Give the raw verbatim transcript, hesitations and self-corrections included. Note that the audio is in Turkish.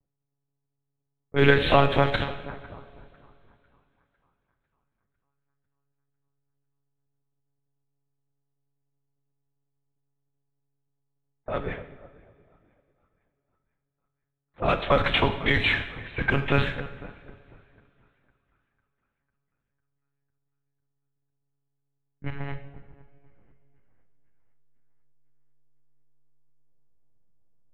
Öyle saat farkı. Tabii. Saat farkı çok büyük sıkıntı. Hı hı.